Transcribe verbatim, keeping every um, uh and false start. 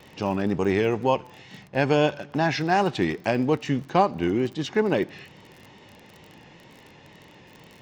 on anybody here of whatever nationality, and what you can't do is discriminate.